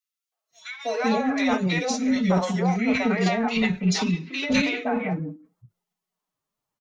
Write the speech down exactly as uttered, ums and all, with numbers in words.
Jugaba de arquero y desarrolló una carrera en Argentina y en Italia.